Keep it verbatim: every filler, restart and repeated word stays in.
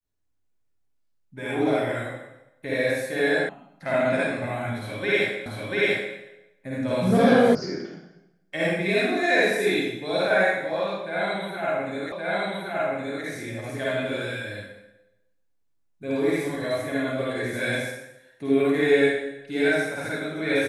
deuda, creo, que es que realmente después la gente se olvida, se olvida. No, Entonces, sí. entiendo que sí, puedo traer, puedo tener algo muy claro, pero digo, tener algo muy claro, pero digo que sí, es básicamente de, de budismo, que básicamente lo que dice es, tú lo que quieres hacer con tu vida